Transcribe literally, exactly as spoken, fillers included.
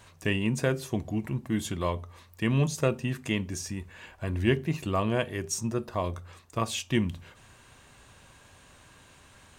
der jenseits von Gut und Böse lag. Demonstrativ gähnte sie. Ein wirklich langer, ätzender Tag. Das stimmt.